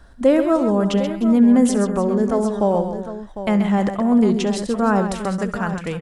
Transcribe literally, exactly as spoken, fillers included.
They were lodging in a miserable little hole, and had only just arrived from the country.